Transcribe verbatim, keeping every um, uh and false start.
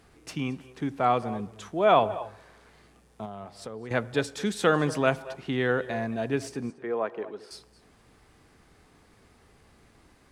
eighteenth, two thousand twelve. Uh, so we have just two sermons left here, and I just didn't feel like it was